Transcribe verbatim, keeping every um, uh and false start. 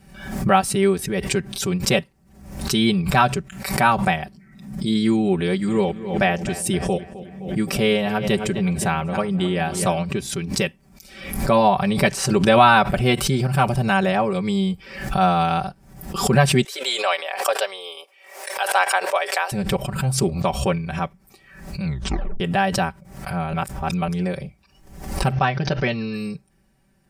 บราซิล สิบเอ็ดจุดศูนย์เจ็ด จีน เก้าจุดเก้าแปด อี ยู หรือยุโรป แปดจุดสี่หก ยู เค นะครับ เจ็ดจุดหนึ่งสาม แล้วก็อินเดีย สองจุดศูนย์เจ็ด ก็อันนี้ก็จะสรุปได้ว่าประเทศที่ค่อนข้างพัฒนาแล้วหรือมีคุณภาพชีวิตที่ดีหน่อยเนี่ยก็จะมีอัตราการปล่อยก๊าซเรือนกระจกค่อนข้างสูงต่อคนนะครับเห็นได้จากหลักฐานบางนี้เลยถัดไปก็จะเป็น